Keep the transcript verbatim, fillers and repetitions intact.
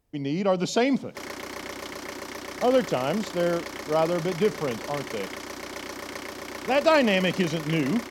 we need are the same thing. Other times, they're rather a bit different, aren't they? That dynamic isn't new.